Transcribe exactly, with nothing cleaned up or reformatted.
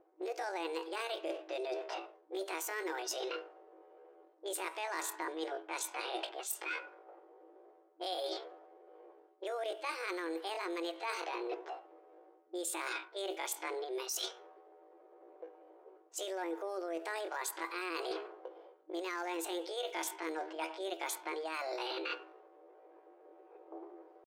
Nyt olen järkyttynyt. Mitä sanoisin? Isä, pelasta minut tästä hetkestä. Ei. Juuri tähän on elämäni tähdännyt. Isä, kirkasta nimesi. Silloin kuului taivaasta ääni. Minä olen sen kirkastanut ja kirkastan jälleen.